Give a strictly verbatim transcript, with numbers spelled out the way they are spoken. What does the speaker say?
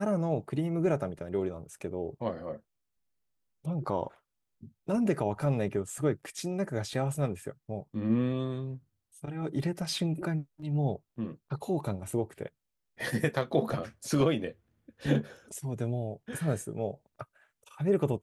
からのクリームグラタンみたいな料理なんですけど、はいはい。なんか、なんでかわかんないけど、すごい口の中が幸せなんですよ。もう、うーん。それを入れた瞬間にもう、うん。多幸感がすごくて。多幸感すごいね。そうでもう、そうなんです。もう、あ食べることっ